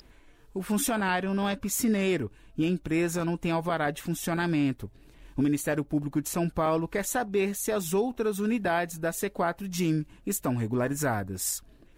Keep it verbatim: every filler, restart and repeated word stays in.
O funcionário não é piscineiro e a empresa não tem alvará de funcionamento. O Ministério Público de São Paulo quer saber se as outras unidades da C quatro D I M estão regularizadas.